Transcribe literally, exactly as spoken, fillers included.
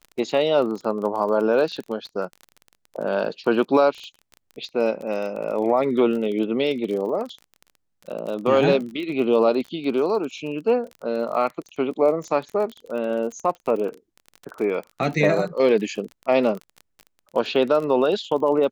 geçen yazdı sanırım, haberlere çıkmıştı. Ee, çocuklar işte e, Van Gölü'ne yüzmeye giriyorlar. Ee, Aha. Böyle bir giriyorlar, iki giriyorlar. Üçüncüde e, artık çocukların saçlar e, sapsarı çıkıyor. Hadi Ee, ya. Öyle düşün. Aynen. O şeyden dolayı sodalı